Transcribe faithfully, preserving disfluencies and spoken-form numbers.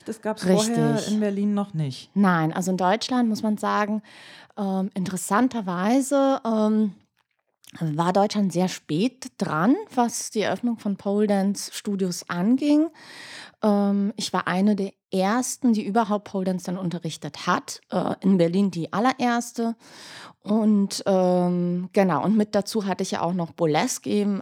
Das gab es vorher in Berlin noch nicht. Nein, also in Deutschland muss man sagen, ähm, interessanterweise ähm, war Deutschland sehr spät dran, was die Eröffnung von Pole Dance Studios anging. Ähm, ich war eine der ersten, die überhaupt Pole Dance dann unterrichtet hat. Äh, in Berlin die allererste. Und ähm, genau, und mit dazu hatte ich ja auch noch Burlesque eben